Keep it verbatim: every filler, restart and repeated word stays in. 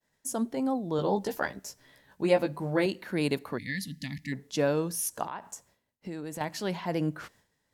something a little different. We have a great creative careers with Doctor Joe Scott, who is actually heading